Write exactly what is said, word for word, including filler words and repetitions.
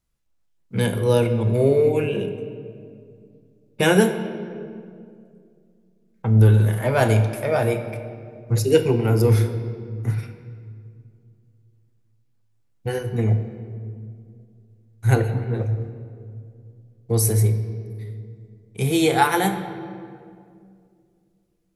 نقدر نقول كندا. الحمد لله، عيب عليك عيب عليك. مش هتخرج من عزوم. ثلاثة اتنين. الحمد لله. بص يا سيدي، ايه هي اعلى